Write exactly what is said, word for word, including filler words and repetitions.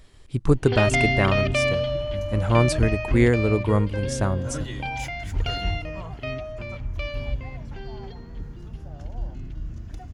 He put the basket down on the step, and Hans heard a queer little grumbling sound inside.